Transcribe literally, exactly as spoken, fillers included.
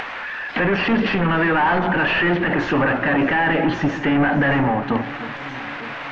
Per riuscirci non aveva altra scelta che sovraccaricare il sistema da remoto.